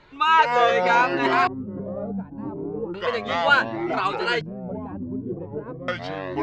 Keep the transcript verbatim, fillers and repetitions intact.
มากเลยครับนะฮะก็อย่างนี้ว่าเราจะได้บริการคุณอยู่นะครับ